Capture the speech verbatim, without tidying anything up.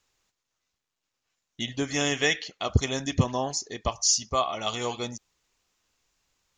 Il devient évêque après l'indépendance et participa à la réorganisation.